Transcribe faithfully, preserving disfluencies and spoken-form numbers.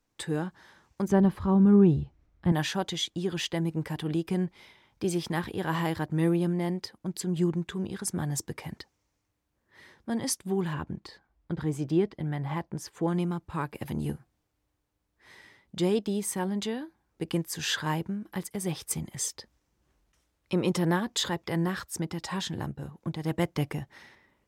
Tör, und seiner Frau Marie, einer schottisch-irischstämmigen Katholikin, die sich nach ihrer Heirat Miriam nennt und zum Judentum ihres Mannes bekennt. Man ist wohlhabend und residiert in Manhattans vornehmer Park Avenue. J D Salinger beginnt zu schreiben, als er sechzehn ist. Im Internat schreibt er nachts mit der Taschenlampe unter der Bettdecke,